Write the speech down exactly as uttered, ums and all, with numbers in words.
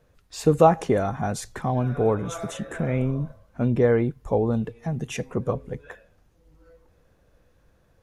Slovakia has common borders with Ukraine, Hungary, Poland and the Czech Republic.